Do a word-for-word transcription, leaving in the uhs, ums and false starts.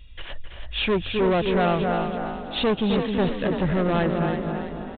shrieked Shulatrao, shaking his fist at the horizon.